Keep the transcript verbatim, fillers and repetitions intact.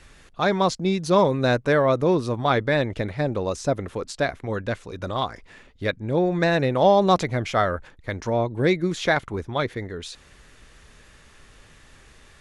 I must needs own that there are those of my band can handle a seven-foot staff more deftly than I, yet no man in all Nottinghamshire can draw a grey goose shaft with my fingers.